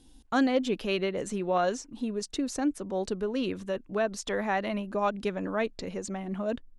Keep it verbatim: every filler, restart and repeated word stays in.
Uneducated as he was, he was too sensible to believe that Webster had any God-given right to his manhood.